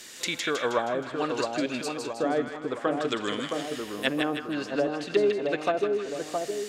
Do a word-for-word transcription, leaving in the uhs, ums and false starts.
Teacher arrives, one of the students strides to the front of the room and announces that today the class